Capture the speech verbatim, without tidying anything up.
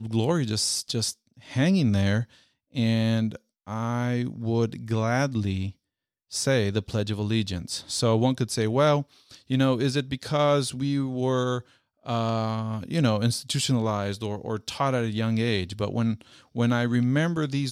glory just, just hanging there. And I would gladly say the Pledge of Allegiance. So one could say, well, you know, is it because we were, uh, you know, institutionalized or, or taught at a young age? But when when I remember these